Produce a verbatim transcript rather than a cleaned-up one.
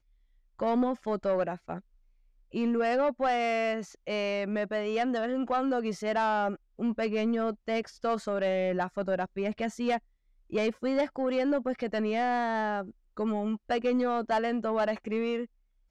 como fotógrafa. Y luego pues eh, me pedían de vez en cuando que hiciera un pequeño texto sobre las fotografías que hacía, y ahí fui descubriendo pues que tenía como un pequeño talento para escribir,